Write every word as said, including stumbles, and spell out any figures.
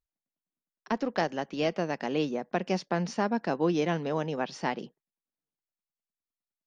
Ha trucat la tieta de Calella perquè es pensava que avui era el meu aniversari.